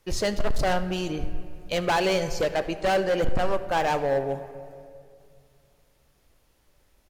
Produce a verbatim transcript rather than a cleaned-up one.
el centro Sambil, en Valencia, capital del estado Carabobo.